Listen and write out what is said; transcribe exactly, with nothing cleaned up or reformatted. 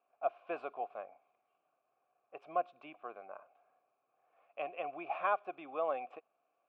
a physical thing. It's much deeper than that. And, and we have to be willing to